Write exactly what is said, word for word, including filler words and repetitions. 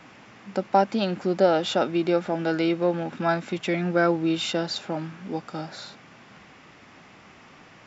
the party included A short video from the Labour Movement featuring well wishes from workers